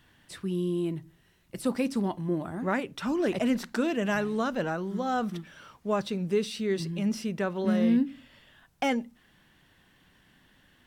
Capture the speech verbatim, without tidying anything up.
between it's okay to want more. Right, totally. I, and it's good, and I love it. I loved mm-hmm. watching this year's mm-hmm. N C double A. Mm-hmm. And